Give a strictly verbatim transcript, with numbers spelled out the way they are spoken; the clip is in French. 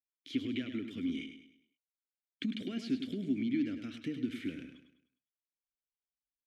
Qui regarde le premier? Tous trois se trouvent au milieu d'un parterre de fleurs.